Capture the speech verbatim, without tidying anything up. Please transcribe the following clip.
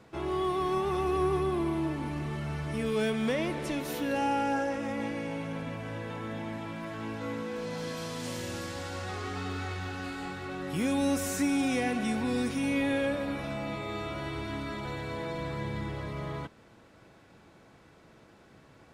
You were made to fly. You will see and you will hear.